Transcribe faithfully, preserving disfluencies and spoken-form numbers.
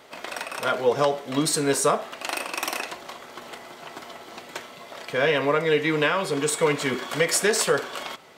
That will help loosen this up. Okay, and what I'm going to do now is I'm just going to mix this for